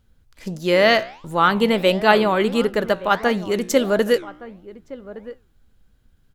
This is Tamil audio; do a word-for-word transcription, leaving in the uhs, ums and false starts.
ஐயே, வாங்கின வெங்காயம் அழுகி இருக்கிறத பார்த்தா எரிச்சல் வருது.